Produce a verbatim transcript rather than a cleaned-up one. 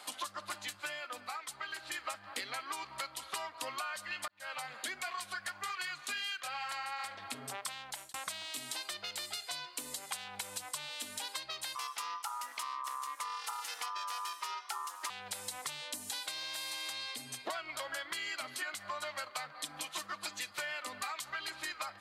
Tu ojos hechiceros dan felicidad, en la luz de tus ojos lágrimas quedan, linda rosa que florecerán. Cuando me miras siento de verdad, tus ojos hechiceros dan felicidad.